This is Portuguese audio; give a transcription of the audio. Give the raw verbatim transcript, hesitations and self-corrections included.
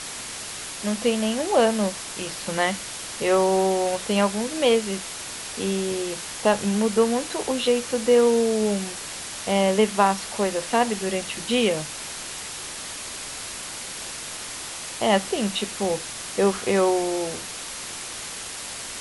Não tem nenhum ano isso, né? Eu tenho alguns meses e tá- mudou muito o jeito de eu é, levar as coisas, sabe, durante o dia. É assim, tipo, eu, eu